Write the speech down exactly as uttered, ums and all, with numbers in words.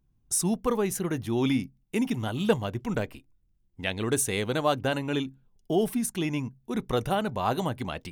സൂപ്പർവൈസറുടെ ജോലി എനിക്ക് നല്ല മതിപ്പുണ്ടാക്കി, ഞങ്ങളുടെ സേവന വാഗ്ദാനങ്ങളിൽ ഓഫീസ് ക്ലീനിംഗ് ഒരു പ്രധാന ഭാഗമാക്കി മാറ്റി.